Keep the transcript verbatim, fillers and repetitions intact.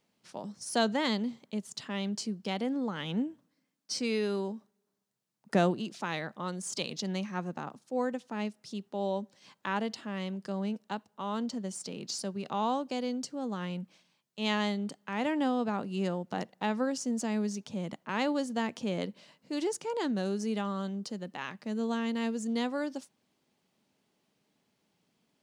So then it's time to get in line to go eat fire on stage. And they have about four to five people at a time going up onto the stage. So we all get into a line. And I don't know about you, but ever since I was a kid, I was that kid who just kind of moseyed on to the back of the line. I was never the